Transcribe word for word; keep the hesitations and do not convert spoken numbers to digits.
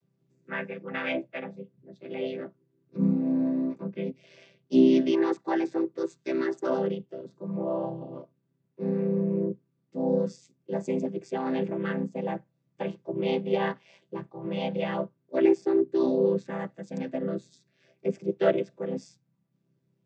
Más de alguna vez, pero sí, los he leído. Mm, ok. Y dinos cuáles son tus temas favoritos, como mm, tus, la ciencia ficción, el romance, la tragicomedia, la comedia. o ¿Cuáles son tus adaptaciones de los escritores? ¿Cuáles?